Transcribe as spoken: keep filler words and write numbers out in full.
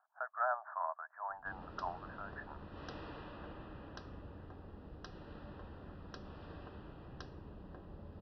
Her grandfather joined in the conversation.